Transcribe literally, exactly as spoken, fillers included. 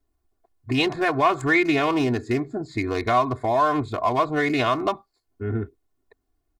the internet was really only in its infancy. Like all the forums, I wasn't really on them. Mm-hmm.